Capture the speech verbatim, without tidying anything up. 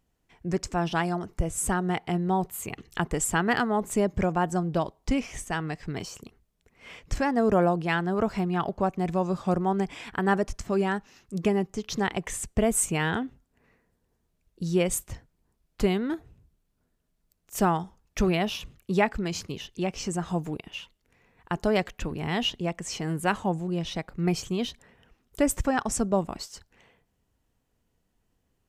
wytwarzają te same emocje, a te same emocje prowadzą do tych samych myśli. Twoja neurologia, neurochemia, układ nerwowy, hormony, a nawet Twoja genetyczna ekspresja jest tym, co czujesz, jak myślisz, jak się zachowujesz. A to, jak czujesz, jak się zachowujesz, jak myślisz, to jest Twoja osobowość.